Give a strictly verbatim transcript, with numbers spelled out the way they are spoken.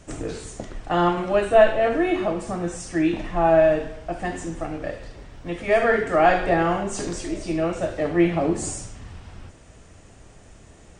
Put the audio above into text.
Yes. Um, was that every house on the street had a fence in front of it. And if you ever drive down certain streets, you notice that every house